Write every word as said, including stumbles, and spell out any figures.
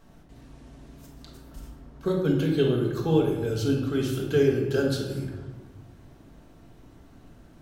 Perpendicular recording has increased the data density.